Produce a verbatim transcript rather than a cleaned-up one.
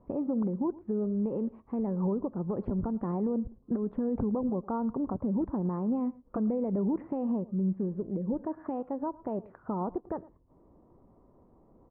sẽ dùng để hút giường, nệm hay là gối của cả vợ chồng con cái luôn. Đồ chơi thú bông của con cũng có thể hút thoải mái nha. Còn đây là đầu hút khe hẹp mình sử dụng để hút các khe, các góc kẹt khó tiếp cận.